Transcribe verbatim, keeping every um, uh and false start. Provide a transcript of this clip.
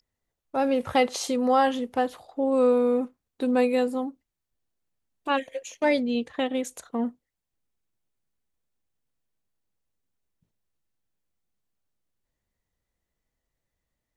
Ouais, mais près de chez moi, j'ai pas trop euh, de magasins. Enfin, le choix, il est très restreint.